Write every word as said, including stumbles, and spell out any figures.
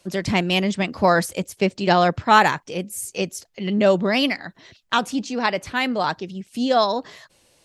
It's our time management course. It's fifty dollars product. It's, it's a no brainer. I'll teach you how to time block. If you feel